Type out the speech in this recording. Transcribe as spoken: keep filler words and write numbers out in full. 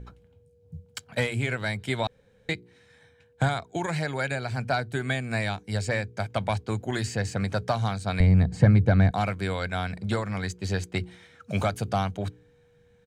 ei hirveän kiva. Urheilu edellähän täytyy mennä ja, ja se, että tapahtuu kulisseissa mitä tahansa, niin se mitä me arvioidaan journalistisesti, kun katsotaan puht-